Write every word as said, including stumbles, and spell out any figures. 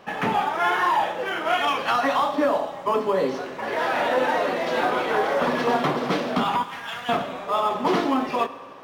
I'll kill both ways. Uh, I don't know. Uh, most want to talk.